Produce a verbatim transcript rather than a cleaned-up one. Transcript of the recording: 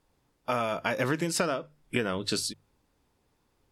uh, I, everything's set up, you know, just